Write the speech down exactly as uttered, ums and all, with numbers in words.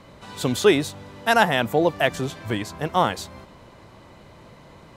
some C's, and a handful of X's, V's, and I's.